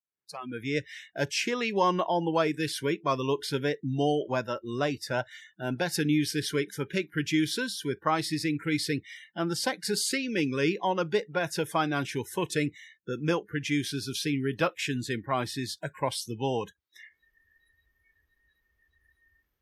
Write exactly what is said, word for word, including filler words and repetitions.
time of year. A chilly one on the way this week by the looks of it, more weather later, and better news this week for pig producers with prices increasing and the sector seemingly on a bit better financial footing, but milk producers have seen reductions in prices across the board.